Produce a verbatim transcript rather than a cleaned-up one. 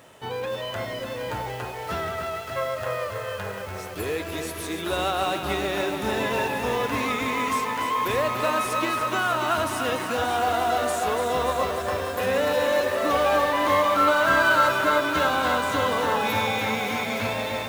Στέκεις ψηλά και δεν θωρείς, πέτας και θα σε χάσω. Έχω μονάχα μια ζωή